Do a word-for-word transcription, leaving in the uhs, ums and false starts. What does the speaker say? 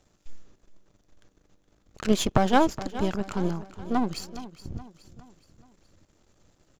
включи пожалуйста первый канал новости.